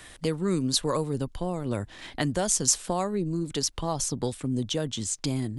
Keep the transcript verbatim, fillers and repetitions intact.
Their rooms were over the parlor, and thus as far removed as possible from the judge's den.